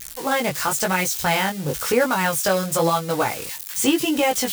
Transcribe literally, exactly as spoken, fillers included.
Outline a customized plan with clear milestones along the way, so you can get to